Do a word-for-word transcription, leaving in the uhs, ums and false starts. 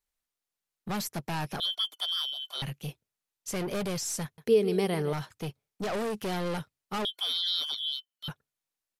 Vastapäätä järki. Sen edessä pieni merenlahti ja oikealla auto.